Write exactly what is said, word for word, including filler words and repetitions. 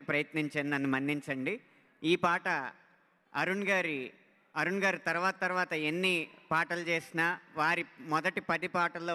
ప్రయత్నించాను, నన్ను మన్నించండి. ఈ పాట అరుణ్ గారి అరుణ్ గారి తర్వాత తర్వాత ఎన్ని పాటలు చేసినా వారి మొదటి పది పాటల్లో